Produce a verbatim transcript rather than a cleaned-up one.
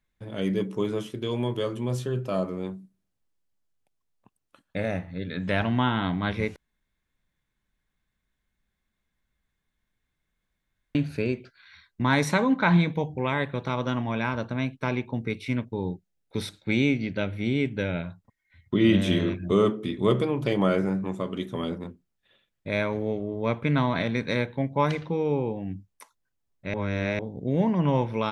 Aí depois acho que deu uma bela de uma acertada, né? É, eles deram uma, uma ajeitada bem feito. Mas sabe um carrinho popular que eu tava dando uma olhada também, que tá ali competindo com, com os Kwid da vida? Quid, Up. O Up não tem mais, né? Não fabrica mais, né? É, o, o Up não, ele é, concorre com é, o Uno novo lá.